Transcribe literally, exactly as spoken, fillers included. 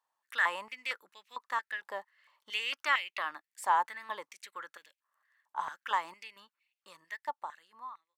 ക്ലയന്റിന്റെ ഉപഭോക്താക്കൾക്ക് ലേറ്റായിട്ടാണ് സാധനങ്ങൾ എത്തിച്ചു കൊടുത്തത്. ആ ക്ലയന്റിനി എന്തൊക്കെ പറയുമോ ആവോ.